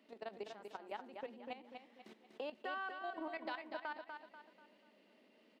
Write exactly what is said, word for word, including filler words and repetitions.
की तरफ दिशा सालियान दिख रही है। एकता को उन्होंने डायरेक्ट बताया